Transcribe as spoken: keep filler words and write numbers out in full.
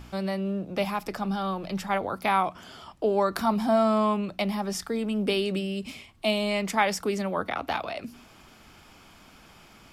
and then they have to come home and try to work out, or come home and have a screaming baby and try to squeeze in a workout that way.